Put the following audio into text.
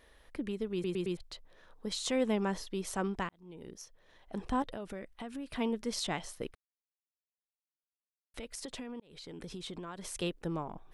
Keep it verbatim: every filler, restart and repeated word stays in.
could be the reason. Was sure there must be some bad news, and thought over every kind of distress that fixed determination that he should not escape them all.